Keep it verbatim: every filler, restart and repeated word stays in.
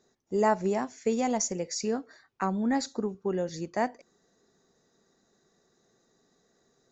L'àvia feia la selecció amb una escrupolositat extrema.